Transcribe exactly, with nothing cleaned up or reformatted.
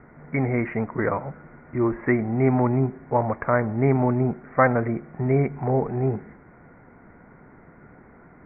in Haitian Creole. You will say Nemoni. One more time, Nemoni. Finally, Nemoni.